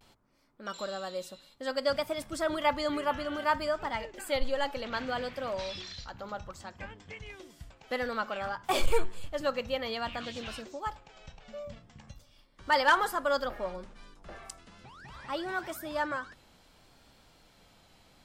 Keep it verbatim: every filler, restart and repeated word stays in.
No me acordaba de eso. Entonces lo que tengo que hacer es pulsar muy rápido, muy rápido, muy rápido para ser yo la que le mando al otro a tomar por saco. Pero no me acordaba. Es lo que tiene llevar tanto tiempo sin jugar. Vale, vamos a por otro juego. Hay uno que se llama